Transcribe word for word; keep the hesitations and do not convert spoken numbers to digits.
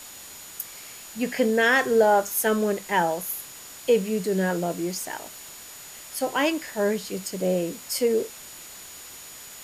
You cannot love someone else if you do not love yourself. So I encourage you today to